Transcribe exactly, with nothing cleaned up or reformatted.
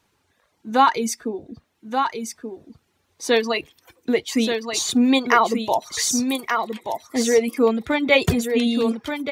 That is cool. That is cool. So it's like literally so it's like mint out of the box. Mint out of the box. It's really cool. And the print date is really cool. And the print date